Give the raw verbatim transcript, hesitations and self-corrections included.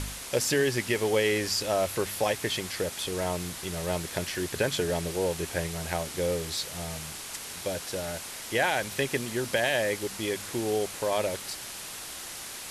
a series of giveaways uh, for fly fishing trips around, you know, around the country, potentially around the world, depending on how it goes. Um, but uh, yeah, I'm thinking your bag would be a cool product